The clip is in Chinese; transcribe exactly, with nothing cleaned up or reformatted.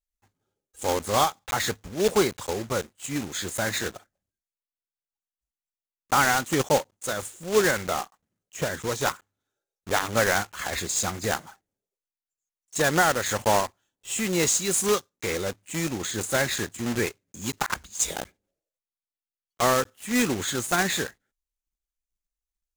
否则他是不会投奔居鲁士三世的。当然最后在夫人的劝说下，两个人还是相见了。见面的时候，叙涅西斯给了居鲁士三世军队一大笔钱，而居鲁士三世